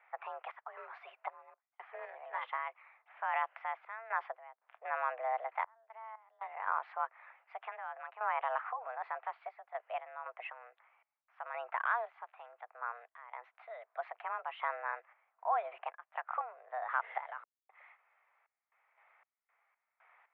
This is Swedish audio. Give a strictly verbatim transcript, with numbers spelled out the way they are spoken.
Jag tänker att jag måste hitta förmodlingar så här. För att så här, sen, alltså du vet, när man blir lite äldre eller ja, så, så kan det vara, man kan vara i relation och sen plötsligt så typ är det någon person som man inte alls har tänkt att man är ens typ. Och så kan man bara känna en, oj vilken attraktion vi hade eller